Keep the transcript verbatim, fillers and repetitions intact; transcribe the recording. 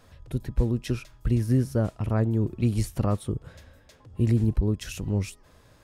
то ты получишь призы за раннюю регистрацию. Или не получишь, может,